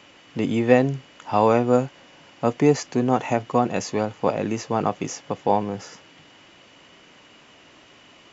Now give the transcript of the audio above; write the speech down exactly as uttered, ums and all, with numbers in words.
the event however appears to not have gone as well for at least one of its performers